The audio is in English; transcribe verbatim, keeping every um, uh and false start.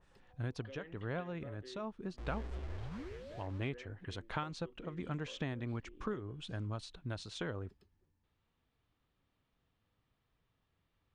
and its objective reality in itself is doubtful, while nature is a concept of the understanding which proves and must necessarily